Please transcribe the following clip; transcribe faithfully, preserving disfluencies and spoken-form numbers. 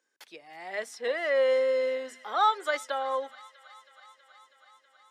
Guess whose arms I stole?